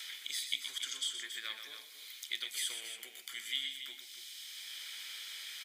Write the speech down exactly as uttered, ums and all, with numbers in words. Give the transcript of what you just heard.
ils, ils courent toujours sur l'effet d'un point. Et donc ils sont beaucoup plus vifs, beaucoup